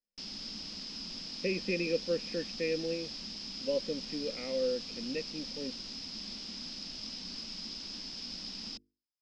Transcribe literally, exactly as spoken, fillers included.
Hey San Diego First Church family, welcome to our Connecting Points